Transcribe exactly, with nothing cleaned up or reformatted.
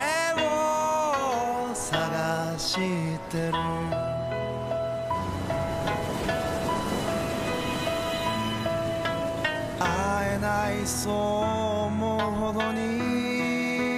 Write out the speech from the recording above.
を探してる会えないそう思うほどに